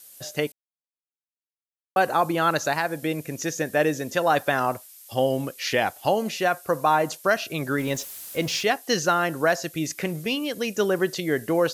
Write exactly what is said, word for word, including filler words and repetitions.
take. But I'll be honest, I haven't been consistent. That is until I found Home Chef. Home Chef provides fresh ingredients and chef-designed recipes conveniently delivered to your doorstep.